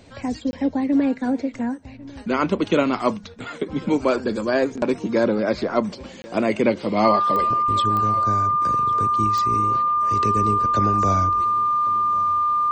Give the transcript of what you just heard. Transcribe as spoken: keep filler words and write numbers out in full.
ka so ai gwara mai kawo ta kawo dan an taba kira na abd ba daga baya sai da ki gara wai ashe abd ana kiran ka bawa kawai sun ga ka baki sai ai ta ganin ka kaman ba